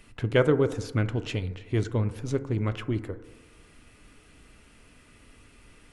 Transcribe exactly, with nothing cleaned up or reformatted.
Together with his mental change, he has grown physically much weaker.